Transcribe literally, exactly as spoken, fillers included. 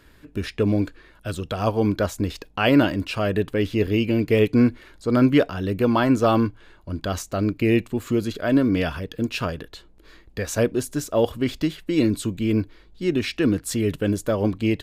Bestimmung also darum, dass nicht einer entscheidet, welche Regeln gelten, sondern wir alle gemeinsam und das dann gilt, wofür sich eine Mehrheit entscheidet. Deshalb ist es auch wichtig, wählen zu gehen. Jede Stimme zählt, wenn es darum geht,